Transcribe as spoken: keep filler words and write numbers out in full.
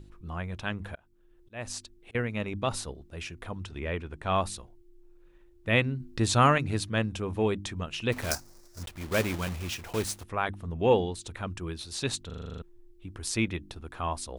lying at anchor, lest, hearing any bustle, they should come to the aid of the castle. Then, desiring his men to avoid too much liquor, and to be ready when he should hoist the flag from the walls to come to his assistance, he proceeded to the castle.